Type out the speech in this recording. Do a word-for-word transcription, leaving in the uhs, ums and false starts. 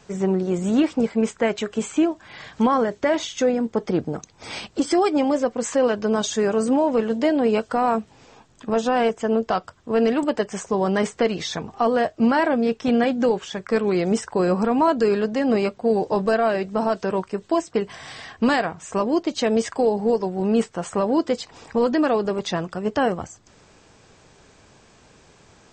землі, з їхніх містечок і сіл мали те, що їм потрібно. І сьогодні ми запросили до нашої розмови людину, яка вважається, ну так, ви не любите це слово, найстарішим, але мером, який найдовше керує міською громадою, людину, яку обирають багато років поспіль, мера Славутича, міського голову міста Славутич Володимира Удовиченка. Вітаю вас.